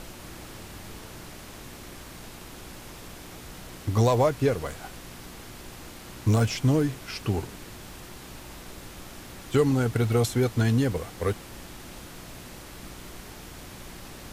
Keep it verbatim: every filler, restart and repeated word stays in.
Глава первая. Ночной штурм. Темное предрассветное небо.